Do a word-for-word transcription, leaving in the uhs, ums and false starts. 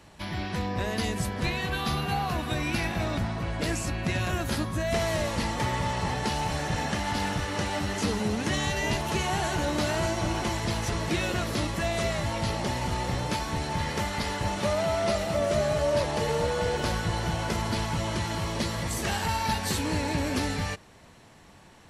And it's been all over you. It's a beautiful day. Don't let it get away. It's a beautiful day. Touch me.